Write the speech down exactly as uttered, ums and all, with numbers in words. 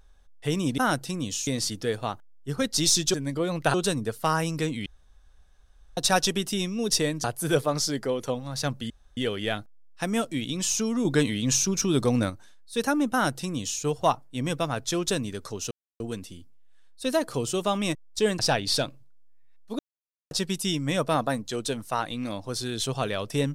陪你练听你练习对话，也会及时就能够用打纠正你的发音跟语。那 ChatGPT 目前打字的方式沟通，像笔友一样，还没有语音输入跟语音输出的功能，所以它没办法听你说话，也没有办法纠正你的口说问题。所以在口说方面，真人打下一上。不过 ChatGPT 没有办法帮你纠正发音哦，或是说话聊天，